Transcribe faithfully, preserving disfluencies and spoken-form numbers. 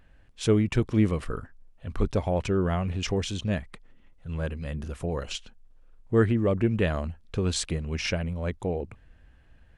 So he took leave of her, and put the halter around his horse's neck, and led him into the forest, where he rubbed him down till his skin was shining like gold.